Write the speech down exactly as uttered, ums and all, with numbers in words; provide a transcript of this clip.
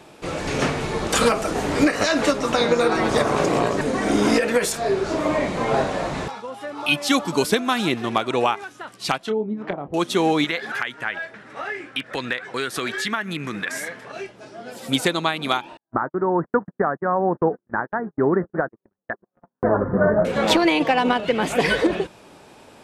타갔다.ちょっと高くなってきてやりました。いちおくごせんまんえんのマグロは社長自ら包丁を入れ解体。いっぽんでおよそいちまんにんぶんです。店の前にはマグロを一口味わおうと長い行列ができました。去年から待ってました。